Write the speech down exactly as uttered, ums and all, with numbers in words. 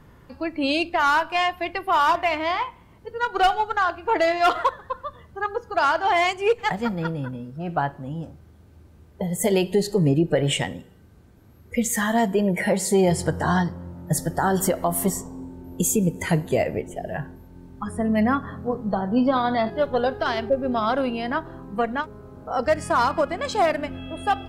बिल्कुल ठीक ठाक है, फिट फाट है। इतना बुरा मुंह बना के खड़े हुए हो। थोड़ा मुस्कुरा दो है जी। अरे नहीं नहीं नहीं, ये बात नहीं है। दरअसल एक तो इसको मेरी परेशानी, फिर सारा दिन घर से अस्पताल, अस्पताल से ऑफिस, इसी में थक गया है बेचारा। असल में ना वो दादी जान ऐसे गलत टाइम पे बीमार हुई है ना, वरना अगर साख होते ना शहर में तो सब